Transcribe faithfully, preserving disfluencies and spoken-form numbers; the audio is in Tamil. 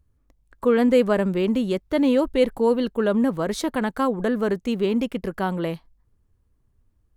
குழந்தை வரம் வேண்டி எத்தனையோ பேர் கோவில் குளம்னு வருஷக்கணக்கா உடல் வருத்தி வேண்டிக்கிட்டு இருக்காங்களே.